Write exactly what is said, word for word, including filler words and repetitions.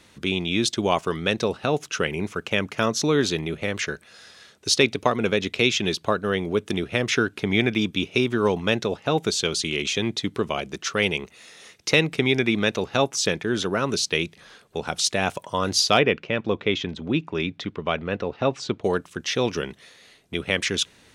being used to offer mental health training for camp counselors in New Hampshire. The State Department of Education is partnering with the New Hampshire Community Behavioral Mental Health Association to provide the training. Ten community mental health centers around the state will have staff on site at camp locations weekly to provide mental health support for children. New Hampshire's